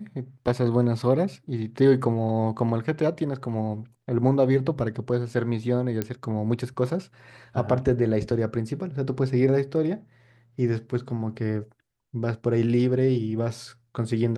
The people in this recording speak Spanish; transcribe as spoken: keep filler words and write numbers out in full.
eh, pasas buenas horas y te digo, y como, como el G T A tienes como el mundo abierto para que puedas hacer misiones y hacer como muchas cosas, Ajá. aparte de la historia principal. O sea, tú puedes seguir la historia y después como que vas por ahí libre y vas consiguiendo